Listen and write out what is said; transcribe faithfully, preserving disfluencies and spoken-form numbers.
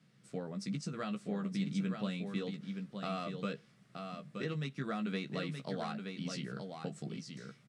four. Once it gets to the round of four, it'll be an even playing field. Even playing uh, field. But, uh, but it'll make your round of eight life a lot easier, a lot hopefully. Easier.